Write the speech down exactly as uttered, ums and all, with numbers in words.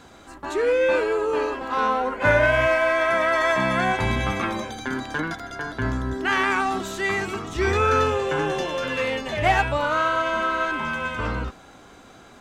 Two on earth. Now she's a jewel in heaven.